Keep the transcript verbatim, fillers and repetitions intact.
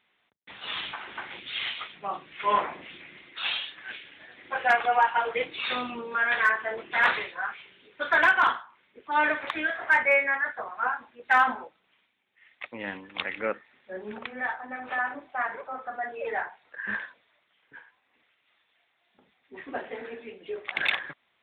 Oh, oh. Pagagawa ka ulit yung maranasan mo sa akin, ha? Ito talaga. Ipalo ko sa'yo ito kadena na to, ha? Kita mo. Yan, lagot. Nanimula ka ng langit, sabi ko sa Manila. Basta may video ka.